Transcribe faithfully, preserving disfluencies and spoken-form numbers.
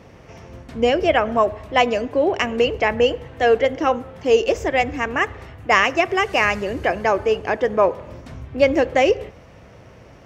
Nếu giai đoạn một là những cú ăn miếng trả miếng từ trên không thì Israel-Hamas đã giáp lá cà những trận đầu tiên ở trên bộ. Nhìn thực tế,